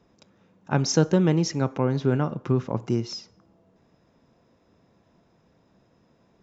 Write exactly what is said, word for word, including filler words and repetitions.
I'm certain many Singaporeans will not approve of this